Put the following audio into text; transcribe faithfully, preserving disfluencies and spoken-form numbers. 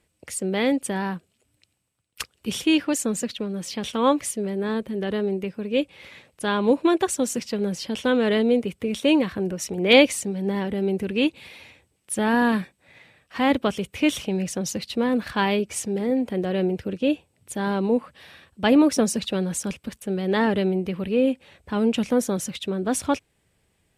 гэсэн байна. За дэлхийн их ус сонсогч манаас шалом гэсэн байна. Танд орой мэндийг хүргэе. За мөнх мандах сонсогч манаас шалом орой мэнд итгэлийн ахан дүүс минь ээ гэсэн байна. Орой мэнд хүргэе. За хайр бол итгэл хэмээх сонсогч маань хай гэсэн байна. Танд орой мэнд хүргэе. За мөнх баян мөнх сонсогч манаас холбогдсон байна. Орой мэндийг хүргэе. Таван чулуун сонсогч маань бас хол